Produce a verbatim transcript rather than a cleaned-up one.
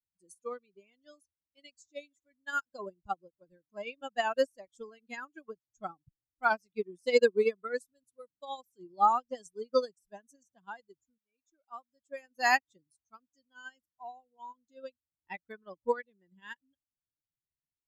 to Stormy Daniels in exchange for not going public with her claim about a sexual encounter with Trump. Prosecutors say the reimbursements were falsely logged as legal expenses to hide the true nature of the transactions. Trump denies all wrongdoing at criminal court in Manhattan